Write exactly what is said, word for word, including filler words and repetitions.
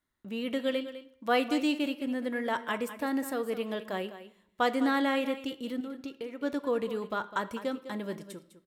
വീടുകളിൽ വൈദ്യുതീകരിക്കുന്നതിനുള്ള അടിസ്ഥാന സൗകര്യങ്ങൾക്കായി പതിനാലായിരത്തി ഇരുന്നൂറ്റി എഴുപത് കോടി രൂപ അധികം അനുവദിച്ചു.